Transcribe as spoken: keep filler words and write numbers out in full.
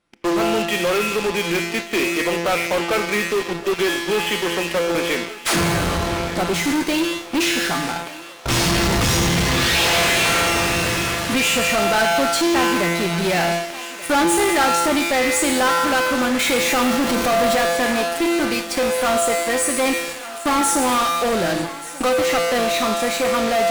প্রধানমন্ত্রী নরেন্দ্র মোদীর নেতৃত্বে এবং তার সরকার গৃহীত উদ্যোগের ভূয়সী প্রশংসা করেছেন। তবে শুরুতেই বিশ্ব সংবাদ। বিশ্ব সংবাদ করছি তাহিরা কিবরিয়া। ফ্রান্সের রাজধানী প্যারিসে লাখ লাখ মানুষের সংহতি পদযাত্রার নেতৃত্ব দিচ্ছেন ফ্রান্সের প্রেসিডেন্ট ফ্রান্সোয়া ওলান্দ। গত সপ্তাহে সন্ত্রাসী হামলায়